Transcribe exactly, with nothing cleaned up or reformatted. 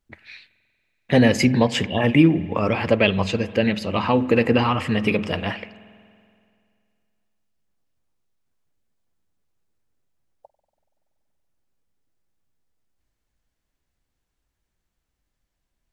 انا هسيب ماتش الاهلي واروح اتابع الماتشات التانية بصراحة، وكده كده هعرف النتيجة بتاع الاهلي.